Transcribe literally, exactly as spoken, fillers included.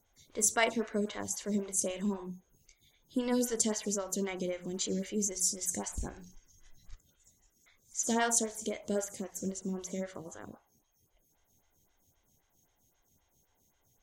despite her protests for him to stay at home. He knows the test results are negative when she refuses to discuss them. Stiles starts to get buzz cuts when his mom's hair falls out.